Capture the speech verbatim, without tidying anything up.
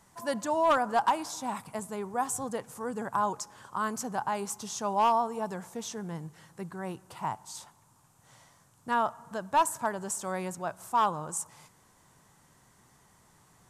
the door of the ice shack as they wrestled it further out onto the ice to show all the other fishermen the great catch. Now, the best part of the story is what follows.